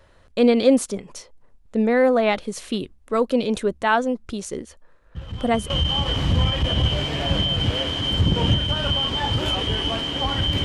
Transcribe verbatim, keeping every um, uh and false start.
In an instant, the mirror lay at his feet, broken into a thousand pieces. But as